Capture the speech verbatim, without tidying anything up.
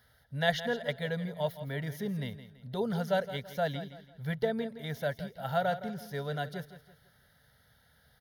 national academy of मेडिसिनने दोन हजार एक साली व्हिटॅमिन ए साठी आहारातील सेवनाचे